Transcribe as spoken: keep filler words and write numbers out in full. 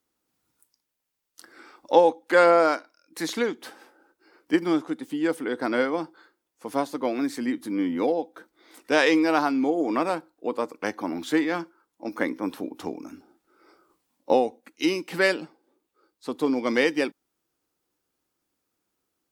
Och eh, till slut, nittonhundrasjuttiofyra flög han över för första gången i sitt liv till New York. Där ägnade han månader åt att rekognosera omkring de två tornen. Och en kväll så tog några medhjälp